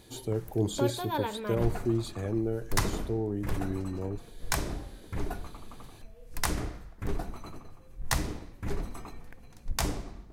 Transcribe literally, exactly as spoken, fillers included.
consistent of Stelfreeze, Hender, and Story doing most.